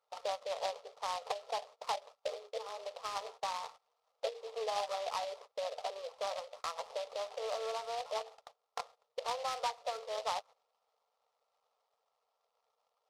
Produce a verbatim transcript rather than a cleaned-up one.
Don't get every time. I just type space behind the times that there's just no way I would fit any sort of content into or whatever. That's, I'm not back filters. I